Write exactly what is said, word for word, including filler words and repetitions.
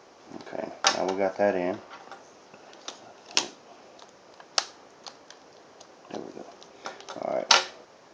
Okay, now we got that in. There we go. Alright,